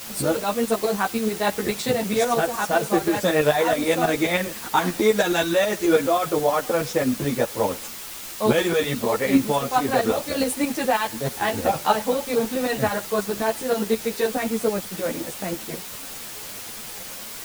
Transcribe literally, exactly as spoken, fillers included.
So the Dolphins of course happy with that prediction, and we are also happy with that. Right, again and again, until and unless you adopt a water-centric approach. Okay. Very, very important. Okay. For so, Pastor, I hope you're listening to that, and I hope you implement that, of course. But that's it on the big picture. Thank you so much for joining us. Thank you.